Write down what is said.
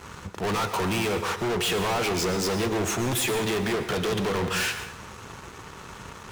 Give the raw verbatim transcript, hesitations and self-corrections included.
onako nije uopće važan za, za njegovu funkciju. Ovdje je bio pred odborom